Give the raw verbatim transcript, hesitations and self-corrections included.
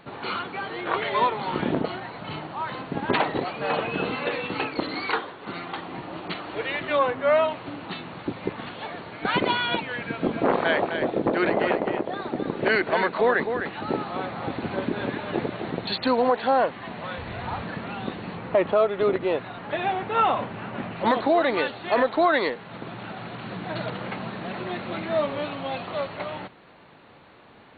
What are you doing, girl? Hey, hey, do it again. Dude, I'm recording. Just do it one more time. Hey, tell her to do it again. Hey, no. I'm recording it. I'm recording it.